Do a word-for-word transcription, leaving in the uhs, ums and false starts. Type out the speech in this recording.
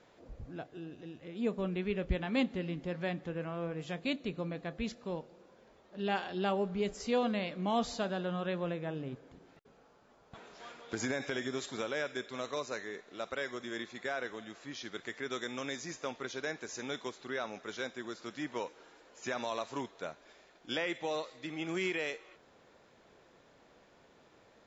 la, io condivido pienamente l'intervento dell'onorevole Giachetti, come capisco la, la obiezione mossa dall'onorevole Galletti. Presidente, le chiedo scusa, lei ha detto una cosa che la prego di verificare con gli uffici, perché credo che non esista un precedente. Se noi costruiamo un precedente di questo tipo siamo alla frutta. Lei può diminuire